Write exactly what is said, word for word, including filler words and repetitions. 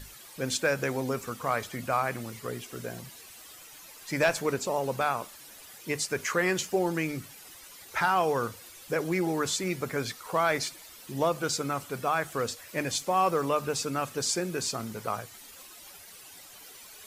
But instead, they will live for Christ who died and was raised for them. See, that's what it's all about. It's the transforming power that we will receive because Christ loved us enough to die for us, and His Father loved us enough to send His Son to die.